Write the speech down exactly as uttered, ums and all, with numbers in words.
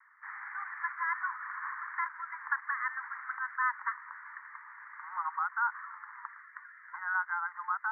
Doon sa plano. Puntahan mo na yung pagpaano mo yung mga bata. Mga bata? May alaga kayo ng bata?